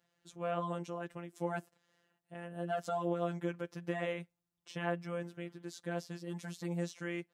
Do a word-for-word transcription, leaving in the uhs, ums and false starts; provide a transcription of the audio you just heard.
as well on July twenty-fourth. And, and that's all well and good, but today Chad joins me to discuss his interesting history